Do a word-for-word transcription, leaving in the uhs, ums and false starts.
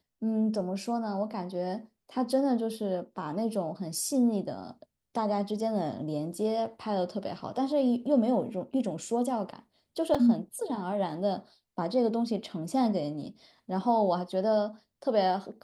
嗯，怎么说呢？我感觉他真的就是把那种很细腻的大家之间的连接拍得特别好，但是又没有一种一种说教感，就是嗯很自然而然的把这个东西呈现给你。然后我还觉得特别